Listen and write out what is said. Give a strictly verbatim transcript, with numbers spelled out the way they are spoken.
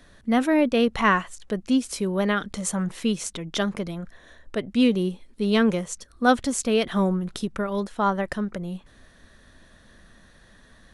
Never a day passed but these two went out to some feast or junketing, but Beauty, the youngest, loved to stay at home and keep her old father company.